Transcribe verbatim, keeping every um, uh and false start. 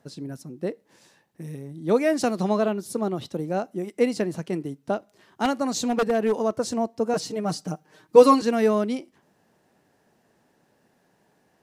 私皆さんで、えー、預言者の共柄の妻の一人がエリシャに叫んでいった。あなたのしもべである私の夫が死にました。ご存知のように